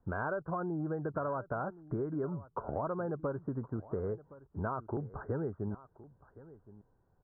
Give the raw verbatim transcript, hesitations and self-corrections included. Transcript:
Marathon event తర్వాత stadium ఘోరమైన పరిస్థితి చూస్తే నాకు భయం వేసింది.